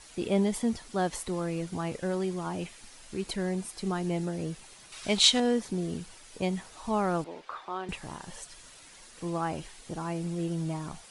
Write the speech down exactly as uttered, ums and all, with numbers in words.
The innocent love story of my early life returns to my memory and shows me in horrible contrast the life that I am leading now.